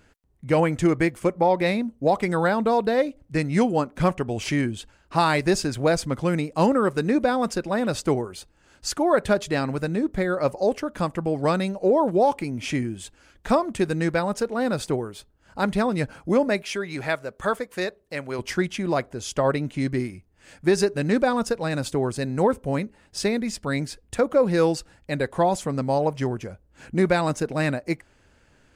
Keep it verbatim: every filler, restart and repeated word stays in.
Going to a big football game? Walking around all day? Then you'll want comfortable shoes. Hi, this is Wes McClooney, owner of the New Balance Atlanta stores. Score a touchdown with a new pair of ultra-comfortable running or walking shoes. Come to the New Balance Atlanta stores. I'm telling you, we'll make sure you have the perfect fit and we'll treat you like the starting Q B. Visit the New Balance Atlanta stores in North Point, Sandy Springs, Toco Hills, and across from the Mall of Georgia. New Balance Atlanta.